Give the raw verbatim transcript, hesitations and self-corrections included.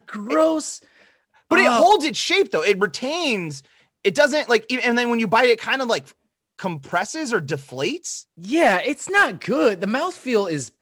gross. But oh. it holds its shape though. It retains. It doesn't like, and then when you bite it, it kind of like compresses or deflates. Yeah, it's not good. The mouthfeel is